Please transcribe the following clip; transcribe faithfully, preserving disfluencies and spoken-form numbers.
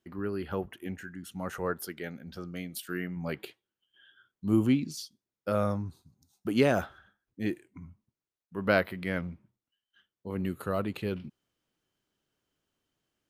like, really helped introduce martial arts again into the mainstream, like, movies. Um, but yeah, it, we're back again with a new Karate Kid.